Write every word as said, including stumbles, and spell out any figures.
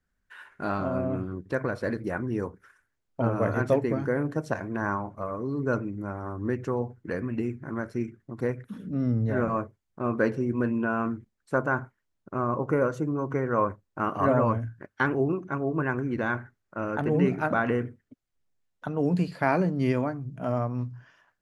Ờ, Ờ, chắc là sẽ được giảm nhiều. ồ, vậy Ờ, thì anh sẽ tốt tìm quá. cái khách sạn nào ở gần ờ, metro để mình đi em a tê. Ok. Ừ, dạ. Rồi. Ờ, vậy thì mình ờ, sao ta. Ờ, ok, ở Sing ok rồi. Ờ, ở rồi. Rồi, Ăn uống ăn uống mình ăn cái gì ta? Ờ, ăn tính uống đi ăn ba đêm. ăn uống thì khá là nhiều anh. Ờm,